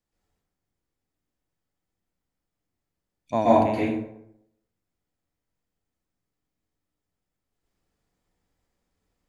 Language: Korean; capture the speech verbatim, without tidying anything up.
어, 오케이.